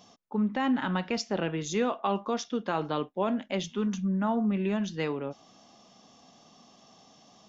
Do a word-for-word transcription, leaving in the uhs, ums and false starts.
Comptant amb aquesta revisió, el cost total del pont és d'uns nou milions d'euros.